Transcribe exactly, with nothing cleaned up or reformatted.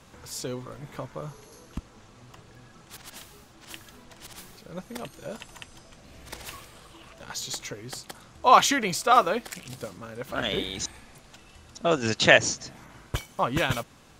silver and copper. Is there anything up there? Nah, it's just trees. Oh, a shooting star though. Don't mind if I do. Nice. Oh, there's a chest. Oh yeah, and a